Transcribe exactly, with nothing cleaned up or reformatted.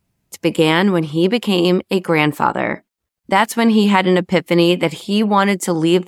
It began when he became a grandfather. That's when he had an epiphany that he wanted to leave